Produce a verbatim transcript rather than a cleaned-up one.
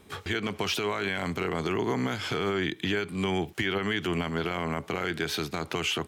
Jedno poštovanje jedan prema drugome, jednu piramidu namjeravam napraviti gdje se zna točno